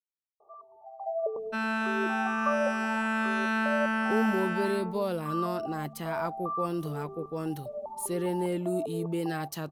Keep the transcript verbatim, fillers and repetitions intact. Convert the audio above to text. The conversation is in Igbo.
Ụmụ obere bọọlụ anọ na-acha akwụkwọ ndụ akwụkwọ ndụ sere n'elu igbe na-achatụ.